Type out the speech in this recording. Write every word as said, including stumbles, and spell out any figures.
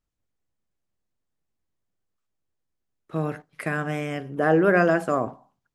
Porca merda, allora la so.